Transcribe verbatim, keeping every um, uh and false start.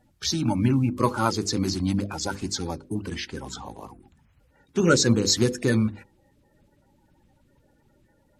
Přímo miluji procházet se mezi nimi a zachycovat útržky rozhovorů. Tuhle jsem byl svědkem